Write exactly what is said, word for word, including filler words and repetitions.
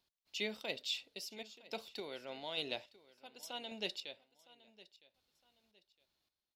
Diolch, is mis dochtúr ó maile. Cad is anam duite?